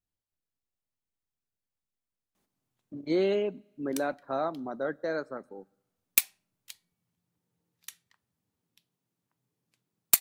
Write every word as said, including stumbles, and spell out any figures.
ये मिला था मदर टेरेसा को।